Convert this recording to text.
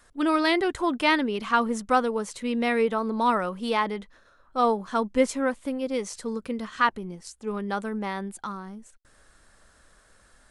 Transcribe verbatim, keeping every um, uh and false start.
When Orlando told Ganymede how his brother was to be married on the morrow, he added, "Oh, how bitter a thing it is to look into happiness through another man's eyes."